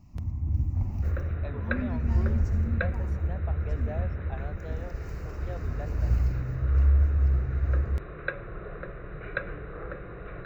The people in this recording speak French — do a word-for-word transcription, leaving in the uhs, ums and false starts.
Elle remet en cause l'assassinat par gazage à l'intérieur des frontières de l'Allemagne.